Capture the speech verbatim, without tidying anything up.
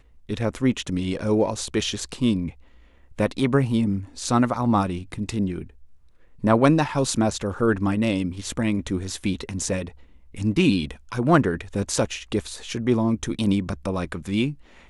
It hath reached me, O auspicious king, that Ibrahim, son of al-Mahdi, continued, Now when the housemaster heard my name, he sprang to his feet and said, Indeed, I wondered that such gifts should belong to any but the like of thee,